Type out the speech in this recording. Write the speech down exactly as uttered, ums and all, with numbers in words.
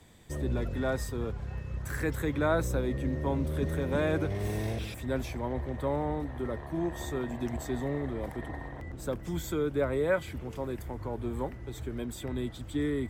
C'était de la glace euh, très très glace avec une pente très très raide. Au final, je suis vraiment content de la course, du début de saison, de un peu tout. Ça pousse derrière, je suis content d'être encore devant parce que même si on est équipier et